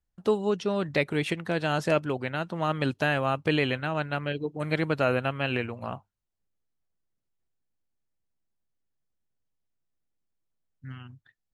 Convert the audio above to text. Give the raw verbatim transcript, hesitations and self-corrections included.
तो वो जो डेकोरेशन का जहाँ से आप लोगे ना, तो वहाँ मिलता है, वहाँ पे ले लेना, वरना मेरे को फोन करके बता देना, मैं ले लूंगा। हम्म।